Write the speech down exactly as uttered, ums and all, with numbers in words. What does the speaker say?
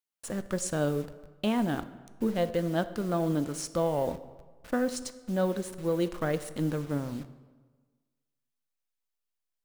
episode, Anna, who had been left alone in the stall, first noticed Willie Price in the room.